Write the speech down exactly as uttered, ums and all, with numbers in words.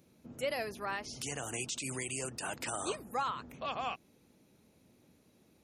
Dittos, Rush. Get on H D radio dot com. You rock.